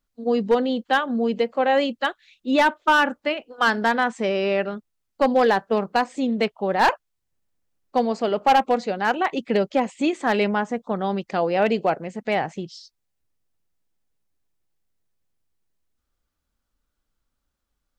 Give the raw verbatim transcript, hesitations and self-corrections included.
muy bonita, muy decoradita, y aparte mandan a hacer como la torta sin decorar, como solo para porcionarla, y creo que así sale más económica. Voy a averiguarme ese pedacito.